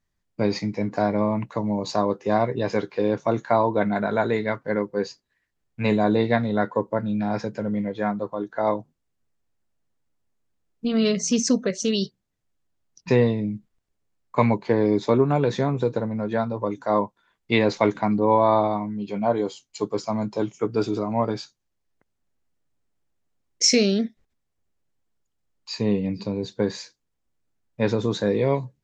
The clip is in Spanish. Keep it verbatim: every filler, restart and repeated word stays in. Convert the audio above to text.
pues intentaron como sabotear y hacer que Falcao ganara la liga, pero pues ni la liga, ni la copa, ni nada se terminó llevando Falcao. Y me, sí supe, sí vi. Sí, como que solo una lesión se terminó llevando Falcao y desfalcando a Millonarios, supuestamente el club de sus amores. Sí, Sí, entonces pues eso sucedió